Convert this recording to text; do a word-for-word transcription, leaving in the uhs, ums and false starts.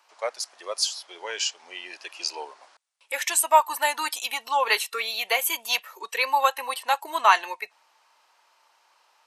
Шукати, сподіватися, що сподіваюся, що ми її таки зловимо. Якщо собаку знайдуть і відловлять, то її десять діб утримуватимуть на комунальному підприємстві.